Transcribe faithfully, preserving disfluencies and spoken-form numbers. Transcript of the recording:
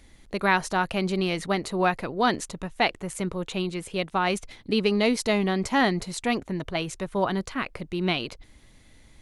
The Graustark engineers went to work at once to perfect the simple changes he advised, leaving no stone unturned to strengthen the place before an attack could be made.